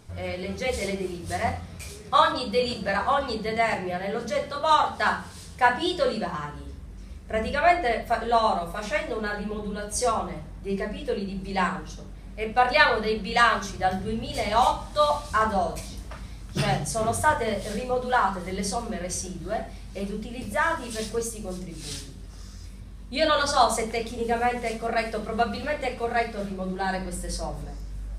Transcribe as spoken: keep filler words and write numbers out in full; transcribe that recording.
eh, leggete le delibere, ogni delibera, ogni determina nell'oggetto porta capitoli vari. Praticamente fa, loro, facendo una rimodulazione dei capitoli di bilancio, e parliamo dei bilanci dal duemilaotto ad oggi, cioè sono state rimodulate delle somme residue ed utilizzati per questi contributi. Io non lo so se tecnicamente è corretto, probabilmente è corretto rimodulare queste somme,